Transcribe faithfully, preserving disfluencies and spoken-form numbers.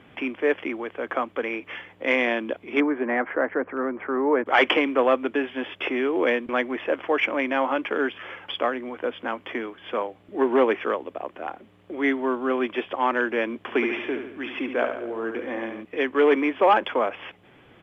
nineteen fifty with a company, and he was an abstractor through and through, and I came to love the business too, and like we said, fortunately now Hunter's starting with us now too, so we're really thrilled about that. We were really just honored and pleased to receive that award, and it really means a lot to us.